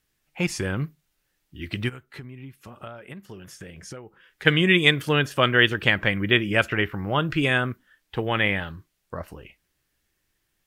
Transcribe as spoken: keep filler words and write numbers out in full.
hey, Sim, you could do a community uh, influence thing. So community influence fundraiser campaign. We did it yesterday from one p m to one a m roughly.